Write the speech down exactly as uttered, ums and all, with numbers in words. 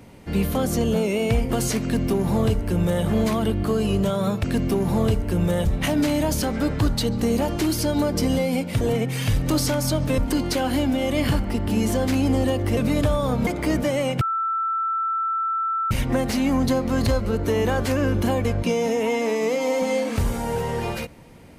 फासले बस एक तू हो एक मैं हूँ और कोई ना, कि तू हो एक मैं है मेरा सब कुछ तेरा तू समझ ले ले। तू सांसों पे तू चाहे मेरे हक की जमीन रख बिना लिख दे। मैं जीऊं जब जब तेरा दिल धड़के।